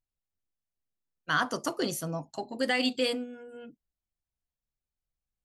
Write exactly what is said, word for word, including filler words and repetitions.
まあ、あと特にその広告代理店